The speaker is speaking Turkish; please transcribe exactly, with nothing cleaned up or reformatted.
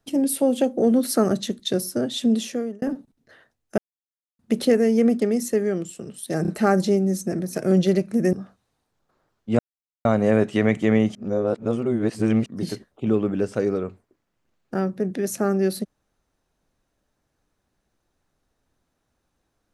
Kimi soracak olursan açıkçası şimdi şöyle, bir kere yemek yemeyi seviyor musunuz? Yani tercihiniz ne? Mesela önceliklerin Ya- Yani evet, yemek yemeyi nasıl bir besledim, bir tık kilolu bile sayılırım. ha, bir, bir sen diyorsun